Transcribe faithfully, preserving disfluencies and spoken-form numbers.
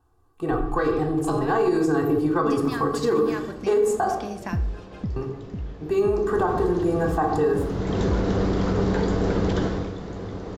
you know, great, and it's something I use, and I think you probably use before too. It's uh, being productive and being effective.